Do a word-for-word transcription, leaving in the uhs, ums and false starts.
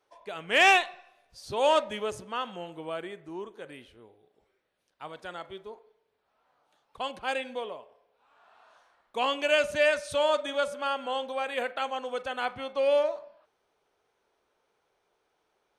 કે અમે સો દિવસમાં મોંઘવારી દૂર કરીશું. આ વચન આપ્યું હતું. ખોંખારીને બોલો. કોંગ્રેસે સો દિવસમાં મોંઘવારી હટાવવાનું વચન આપ્યું હતું.